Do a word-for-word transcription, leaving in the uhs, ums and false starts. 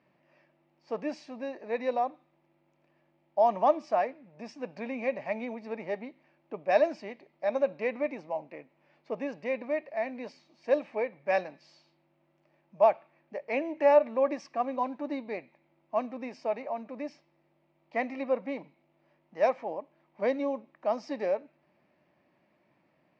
So, this is the radial arm. On one side, this is the drilling head hanging, which is very heavy. To balance it, another dead weight is mounted. So, this dead weight and this self weight balance, but the entire load is coming onto the bed, onto the sorry, onto this cantilever beam. Therefore, when you consider